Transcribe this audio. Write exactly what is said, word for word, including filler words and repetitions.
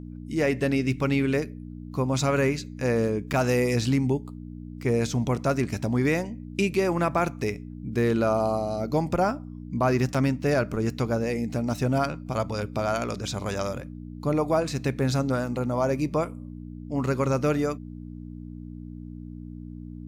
Y ahí tenéis disponible, como sabréis, el K D Slimbook, que es un portátil que está muy bien y que una parte de la compra va directamente al proyecto K D Internacional para poder pagar a los desarrolladores. Con lo cual, si estáis pensando en renovar equipos, un recordatorio: